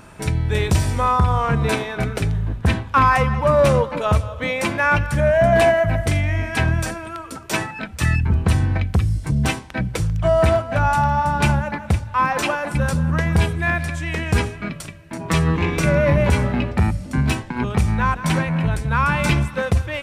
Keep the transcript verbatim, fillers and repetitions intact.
This morning I woke up in a curfew. Oh God, I was a prisoner too. Yeah, could not recognize the